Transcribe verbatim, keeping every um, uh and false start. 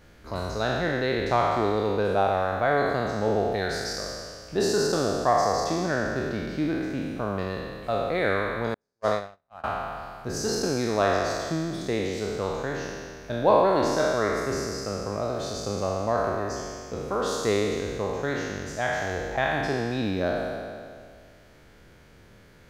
So I'm here today to talk to you a little bit about our EnviroCleanse mobile air system. This system will process two hundred fifty cubic feet per minute of air when it's running on high. The system utilizes two stages of filtration. And what really separates this system from other systems on the market is the first stage of filtration is actually a patented media